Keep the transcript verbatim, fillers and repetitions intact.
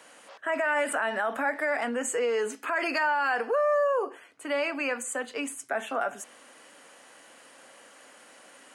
Hi guys, I'm Elle Parker and this is Party God. Woo! Today we have such a special episode.